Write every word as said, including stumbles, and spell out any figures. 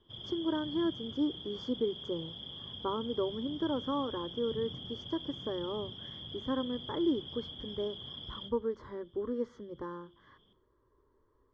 친구랑 헤어진 지 이십 일째. 마음이 너무 힘들어서 라디오를 듣기 시작했어요. 이 사람을 빨리 잊고 싶은데 방법을 잘 모르겠습니다.